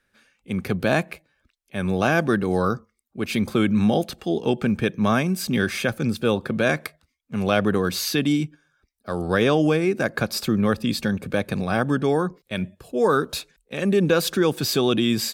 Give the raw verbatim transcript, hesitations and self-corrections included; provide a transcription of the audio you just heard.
In Quebec and Labrador, which include multiple open-pit mines near Sheffensville, Quebec, and Labrador City, a railway that cuts through northeastern Quebec and Labrador, and port and industrial facilities